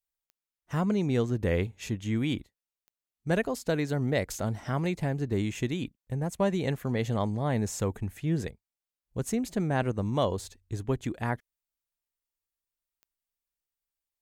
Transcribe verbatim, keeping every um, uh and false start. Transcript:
How many meals a day should you eat? Medical studies are mixed on how many times a day you should eat, and that's why the information online is so confusing. What seems to matter the most is what you actually